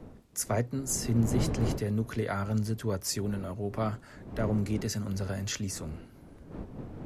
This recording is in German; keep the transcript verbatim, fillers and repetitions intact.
Zweitens hinsichtlich der nuklearen Situation in Europa, darum geht es in unserer Entschließung.